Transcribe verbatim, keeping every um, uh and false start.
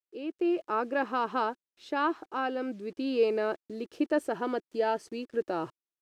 एते आग्रहाः शाह् आलम् द्वितीयेन लिखितसहमत्या स्वीकृताः।